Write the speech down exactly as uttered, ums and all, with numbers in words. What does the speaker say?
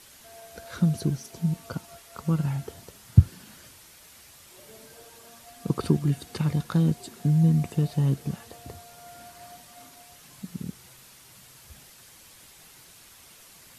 خمسة وستين أكبر عدد. اكتب لي في التعليقات من فات هذا العدد.